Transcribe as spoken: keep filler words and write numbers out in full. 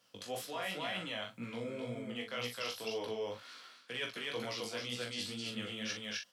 Вот в офлайне, в офлайне ну, ну, мне кажется, мне кажется, что редко кто может заметить изменения внешне.